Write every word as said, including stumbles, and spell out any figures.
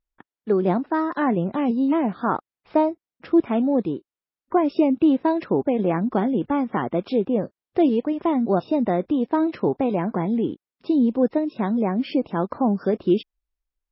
鲁良发二零二一二号三出台目的，灌县地方储备粮管理办法的制定，对于规范我县的地方储备粮管理，进一步增强粮食调控和提